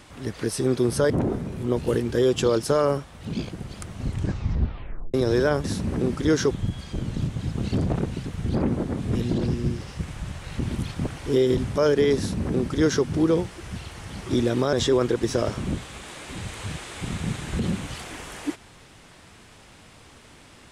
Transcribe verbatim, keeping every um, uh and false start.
Les presento un site, uno cuarenta y ocho de alzada, años de edad, un criollo. El, el padre es un criollo puro y la madre yegua entrepesada.